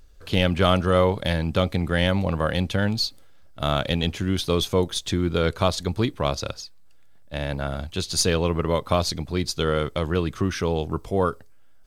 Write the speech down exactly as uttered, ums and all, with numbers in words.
Cam Jondro and Duncan Graham, one of our interns, uh, and introduce those folks to the Cost to Complete process. And uh, just to say a little bit about Cost to Completes, they're a, a really crucial report